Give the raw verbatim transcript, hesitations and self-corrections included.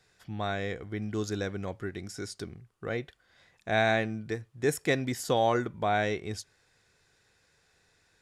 my Windows eleven operating system, right? And this can be solved by